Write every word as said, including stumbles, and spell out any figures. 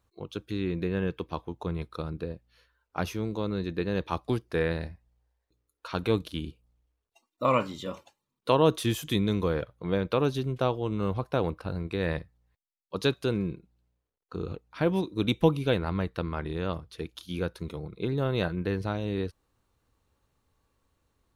어차피 내년에 또 바꿀 거니까. 근데 아쉬운 거는 이제 내년에 바꿀 때 가격이 떨어지죠. 떨어질 수도 있는 거예요. 왜냐면 떨어진다고는 확답 못하는 게 어쨌든 그 할부 그 리퍼 기간이 남아 있단 말이에요. 제 기기 같은 경우는 일 년이 안 된 사이에